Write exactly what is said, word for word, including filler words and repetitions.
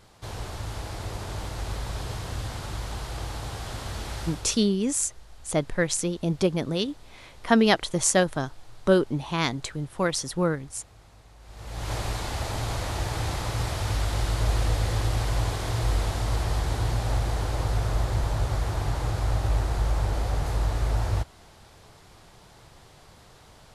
"Tease," said Percy indignantly, coming up to the sofa, boat in hand, to enforce his words.